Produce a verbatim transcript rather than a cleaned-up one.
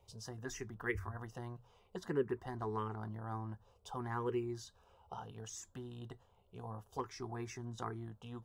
and say this should be great for everything. It's going to depend a lot on your own tonalities, uh, your speed, your fluctuations. Are you do you